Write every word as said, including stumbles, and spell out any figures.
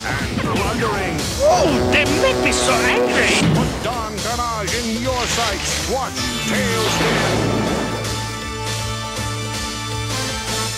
And blundering. Oh, they make me so angry. Put Don Carnage in your sights. Watch Tailspin.